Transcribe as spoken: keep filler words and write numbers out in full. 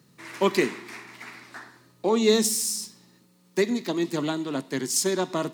Ok, hoy es, técnicamente hablando, la tercera parte